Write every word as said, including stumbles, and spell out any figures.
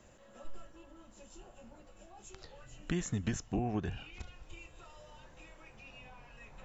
песня без повода